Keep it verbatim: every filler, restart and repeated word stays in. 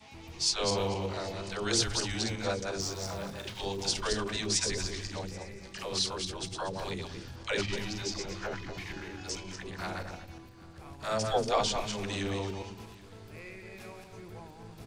So um, at the risk of using that as uh, it will destroy your video settings if you don't close source tools properly. But if you use this as a crappy computer, it doesn't really matter. Uh, for Dash video.